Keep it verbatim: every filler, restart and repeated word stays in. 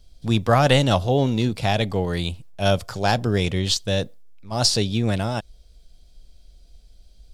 we brought in a whole new category of collaborators that, Masa, you and I